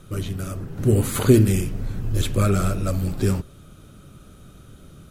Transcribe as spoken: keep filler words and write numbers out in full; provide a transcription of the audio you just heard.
imaginable pour freiner, n'est-ce pas, la, la montée en